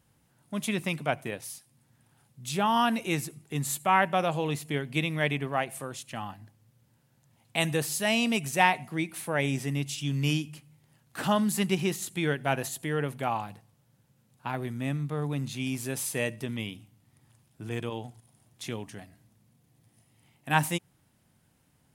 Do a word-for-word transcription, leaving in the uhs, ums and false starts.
I want you to think about this. John is inspired by the Holy Spirit, getting ready to write First John. And the same exact Greek phrase, and it's unique, comes into his spirit by the Spirit of God. I remember when Jesus said to me, little children. And I think